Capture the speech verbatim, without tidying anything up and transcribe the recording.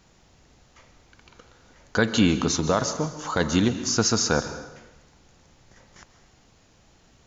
Какие государства входили в СССР?